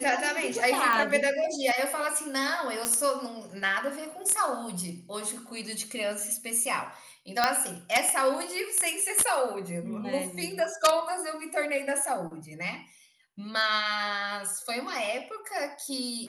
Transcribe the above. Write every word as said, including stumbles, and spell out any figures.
Exatamente. Aí vem para pedagogia. Aí eu falo assim: não, eu sou não, nada a ver com saúde. Hoje eu cuido de criança especial. Então, assim, é saúde sem ser saúde. No, no fim das contas, eu me tornei da saúde, né? Mas foi uma época que